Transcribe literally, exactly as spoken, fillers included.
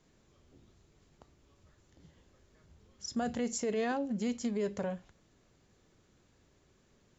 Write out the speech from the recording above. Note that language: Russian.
смотреть сериал дети ветра